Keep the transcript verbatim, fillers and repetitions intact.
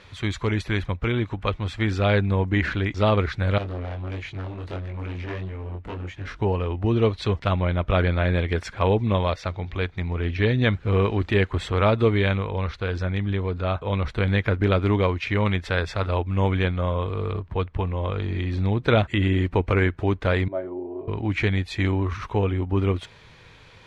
su iskoristili smo priliku pa smo svi zajedno obišli završne radove, ajmo reći, na unutarnjem uređenju područne škole u Budrovcu. Tamo je napravljena energetska obnova sa kompletnim uređenjem. U tijeku su radovi. Ono što je zanimljivo da ono što je nekad bila druga učionica je sada obnovljeno potpuno iznutra i po prvi puta imaju učenici u školi u Budrovcu